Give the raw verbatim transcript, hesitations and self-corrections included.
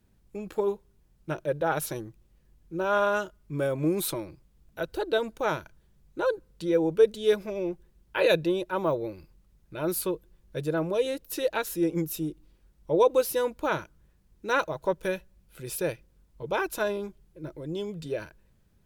mpo na ɛda asen na maamu nson. Ɛtɔ da mpo a na deɛ wɔbɛdie ho ayɛ den ama wɔn. Nanso agyinamoa yi te aseɛ nti ɔwɔ bosia mpo a na wakɔpɛ firi sɛ ɔbaatan na onim deɛ